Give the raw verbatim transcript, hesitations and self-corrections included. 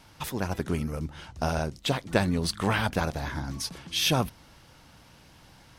shuffled out of the green room. Uh, Jack Daniels grabbed out of their hands, shoved